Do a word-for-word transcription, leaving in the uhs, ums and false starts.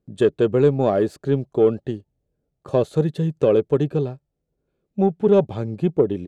ଯେତେବେଳେ ମୋ ଆଇସ୍କ୍ରିମ୍ କୋନ୍‌ଟି ଖସରି ଯାଇ ତଳେ ପଡ଼ିଗଲା, ମୁଁ ପୂରା ଭାଙ୍ଗିପଡ଼ିଲି।